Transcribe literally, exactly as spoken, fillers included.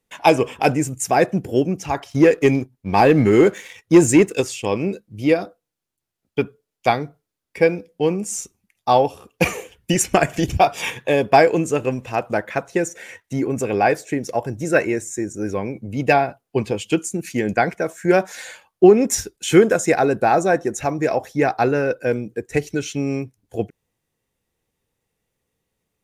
Also, an diesem zweiten Probentag hier in Malmö, ihr seht es schon, wir bedanken uns auch diesmal wieder äh, bei unserem Partner Katjes, die unsere Livestreams auch in dieser E S C-Saison wieder unterstützen. Vielen Dank dafür. Und schön, dass ihr alle da seid. Jetzt haben wir auch hier alle ähm, technischen Probleme